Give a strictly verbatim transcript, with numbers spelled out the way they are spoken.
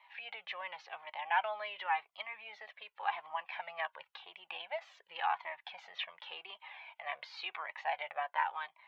for you to join us over there. Not only do I have interviews with people, I have one coming up with Katie Davis, the author of Kisses from Katie, and I'm super excited about that one.